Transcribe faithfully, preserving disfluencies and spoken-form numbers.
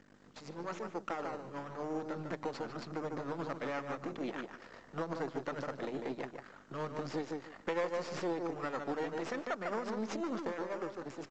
muchísimo más enfocado, no, no hubo tanta cosa, no simplemente vamos a pelear un ratito y ya, no vamos a disfrutar nuestra peleita y ya, no, entonces, pero esto sí se ve como una locura. En el cameos, a mí sí me gustaría ver a los que se